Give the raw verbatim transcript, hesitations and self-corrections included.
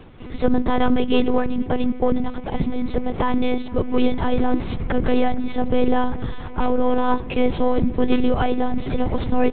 Samantala may gale warning pa rin po na nakataas na yun sa Batanes, Babuyan Islands, Cagayan, Isabela, Aurora, Quezon, Polillo Islands, Ilocos Norte,